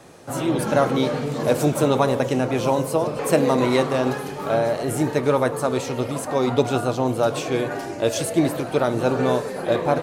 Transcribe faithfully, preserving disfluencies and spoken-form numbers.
Usprawni funkcjonowanie takie na bieżąco. Cel mamy jeden, zintegrować całe środowisko i dobrze zarządzać wszystkimi strukturami, zarówno partii,